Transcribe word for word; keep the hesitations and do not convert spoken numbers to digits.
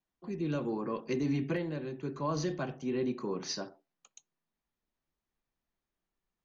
Qui di lavoro e devi prendere le tue cose e partire di corsa.